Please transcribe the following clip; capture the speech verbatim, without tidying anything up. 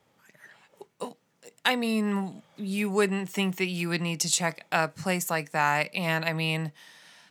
I mean, you wouldn't think that you would need to check a place like that. And I mean,